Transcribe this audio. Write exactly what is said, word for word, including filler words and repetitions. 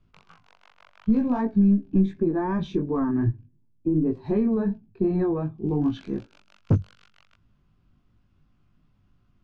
Hier leit myn ynspiraasjeboarne yn dit hele keale lânskip.